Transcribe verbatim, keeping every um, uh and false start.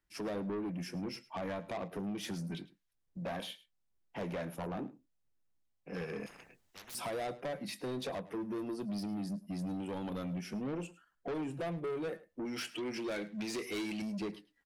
Sular böyle düşünür. Hayata atılmışızdır der Hegel falan. Ee, biz hayata içten içe atıldığımızı bizim iznimiz olmadan düşünüyoruz. O yüzden böyle uyuşturucular bizi eğleyecek,